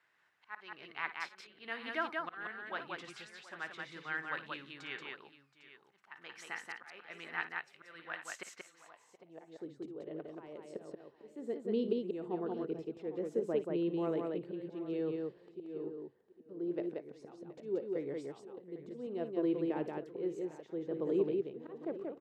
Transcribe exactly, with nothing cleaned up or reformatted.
having an activity. You know, you don't learn what you just do so much as you learn what you do. If that makes sense, right? I mean, that, that's really what sticks when you actually do it and apply it. So this isn't me giving you homework like a teacher. This is like me more like encouraging you to believe it for yourself. Do it for yourself. The doing of believing God's word is actually the believing.